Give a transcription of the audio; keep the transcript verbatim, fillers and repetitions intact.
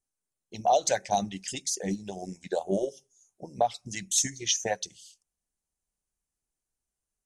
Im Alter kamen die Kriegserinnerungen wieder hoch und machten sie psychisch fertig.